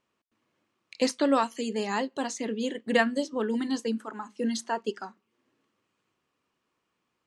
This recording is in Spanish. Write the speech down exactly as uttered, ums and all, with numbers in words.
Esto lo hace ideal para servir grandes volúmenes de información estática.